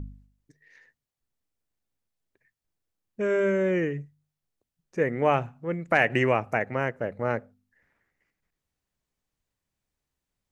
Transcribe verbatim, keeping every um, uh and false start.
เฮ้ยเจ๋งว่ะมันแปลกดีว่ะแปลกมากแปลกมาก